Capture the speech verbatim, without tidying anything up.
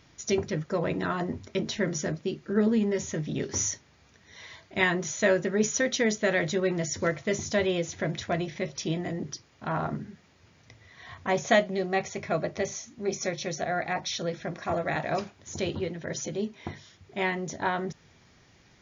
distinctive going on in terms of the earliness of use. And so the researchers that are doing this work, this study is from twenty fifteen, and um, I said New Mexico, but this researchers are actually from Colorado State University. And um,